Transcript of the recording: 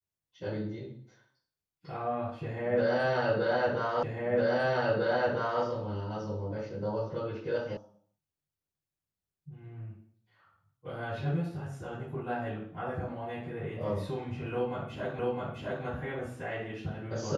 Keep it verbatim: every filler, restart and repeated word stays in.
شهاب الدين. اه ده شهاب. ده ده ده شهاب. ده ده عظمة عظمة يا باشا، ده واخد راجل كده في. امم شهاب يا اسطى، حاسس اغانيه كلها حلو ما عدا كام اغنيه كده، ايه اه تحسهم مش اللي هم مش اجمد حاجه، بس عادي قشطه حلوين بس برضه.